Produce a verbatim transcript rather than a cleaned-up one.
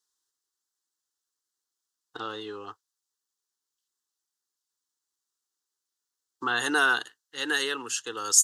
أيوه. ما هنا هنا هي المشكلة يا اسطى.